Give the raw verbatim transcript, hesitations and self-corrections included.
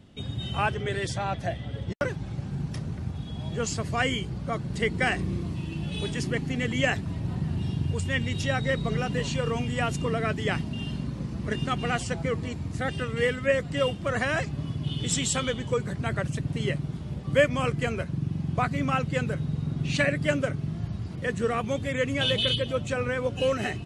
आज मेरे साथ है। जो सफाई का ठेका है वो जिस व्यक्ति ने लिया है उसने नीचे आके बांग्लादेशी और रोहिंग्यास को लगा दिया है और इतना बड़ा सिक्योरिटी थ्रेट रेलवे के ऊपर है, किसी समय भी कोई घटना घट सकती है। वेब मॉल के अंदर, बाकी मॉल के अंदर, शहर के अंदर ये जुराबों की रेडियां लेकर के जो चल रहे हैं वो कौन है?